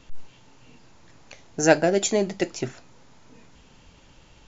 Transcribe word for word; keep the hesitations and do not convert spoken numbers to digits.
загадочный детектив